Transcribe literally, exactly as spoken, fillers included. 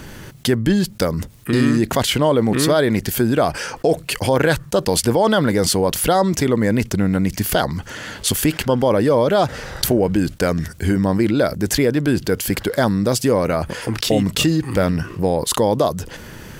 byten mm. i kvartsfinalen mot mm. Sverige nittiofyra och har rättat oss. Det var nämligen så att fram till och med nittonhundranittiofem så fick man bara göra två byten hur man ville. Det tredje bytet fick du endast göra om, keeper. om keepern var skadad.